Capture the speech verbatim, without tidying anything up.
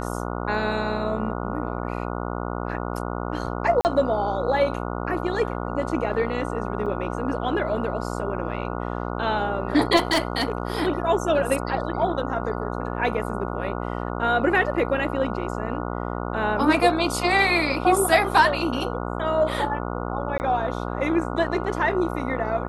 Um, oh my gosh. I, I love them all. Like, I feel like the togetherness is really what makes them, because on their own, they're all so annoying. Um, like, they're all so annoying. Like, all of them have their quirks, which I guess is the point. Um, but if I had to pick one, I feel like Jason. Um, oh my god, me too! He's oh, so funny! So funny! Oh my gosh. It was like the time he figured out